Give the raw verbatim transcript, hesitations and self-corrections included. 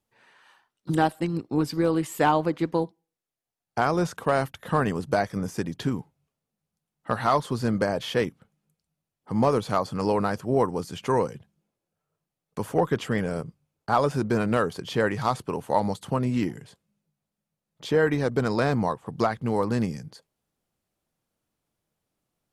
Nothing was really salvageable? Alice Craft Kearney was back in the city, too. Her house was in bad shape. Her mother's house in the Lower Ninth Ward was destroyed. Before Katrina, Alice had been a nurse at Charity Hospital for almost twenty years. Charity had been a landmark for Black New Orleanians.